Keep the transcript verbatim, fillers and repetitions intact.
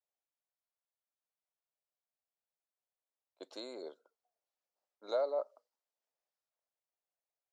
كتير. لا، لأ.